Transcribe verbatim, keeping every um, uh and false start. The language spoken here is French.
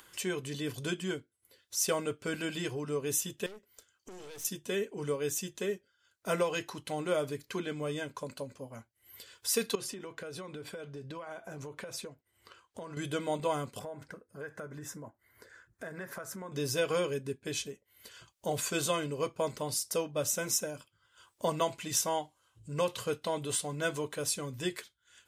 lecture du livre de Dieu. Si on ne peut le lire ou le réciter, ou réciter ou le réciter, alors écoutons-le avec tous les moyens contemporains. C'est aussi l'occasion de faire des doua invocations, en lui demandant un prompt rétablissement, un effacement des erreurs et des péchés, en faisant une repentance tawba sincère, en emplissant notre temps de son invocation dhikr,